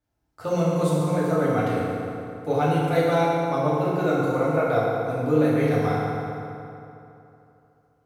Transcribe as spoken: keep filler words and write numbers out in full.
खोमोन गसंखांलायथारबाय माथो, बहानिफ्रायबा माबाफोर गोदान खौरां रादाब मोनबो लायबाय नामा?